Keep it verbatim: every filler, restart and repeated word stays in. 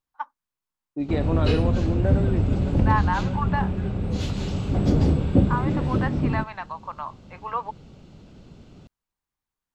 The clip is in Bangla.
তুই কি এখন আগের মতো গুন্ডা হয়ে গেছিস নাকি? না না, আমি গুন্ডা, আমি তো গুন্ডা ছিলামই না কখনো, এগুলো